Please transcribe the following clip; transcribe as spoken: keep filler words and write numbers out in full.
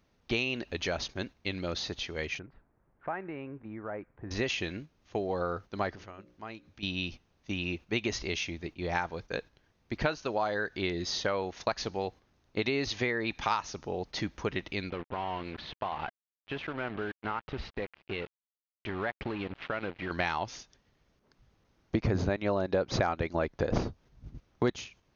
gain adjustment in most situations. Finding the right position for the microphone might be the biggest issue that you have with it. Because the wire is so flexible, it is very possible to put it in the wrong spot. Just remember not to stick it directly in front of your mouth, because then you'll end up sounding like this, which